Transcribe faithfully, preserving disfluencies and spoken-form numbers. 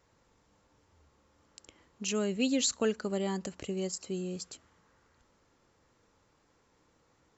джой видишь сколько вариантов приветствий есть